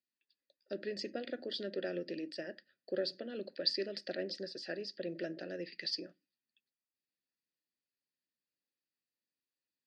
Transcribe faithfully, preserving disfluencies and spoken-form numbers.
El principal recurs natural utilitzat correspon a l'ocupació dels terrenys necessaris per implantar l'edificació.